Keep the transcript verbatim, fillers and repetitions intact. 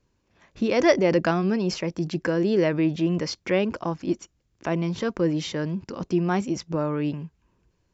He added that the government is strategically leveraging the strength of its financial position to optimise its borrowing